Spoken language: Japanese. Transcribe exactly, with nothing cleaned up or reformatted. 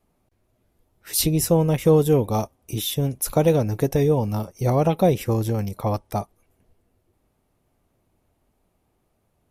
不思議そうな表情が、一瞬疲れが抜けたような柔らかい表情に変わった。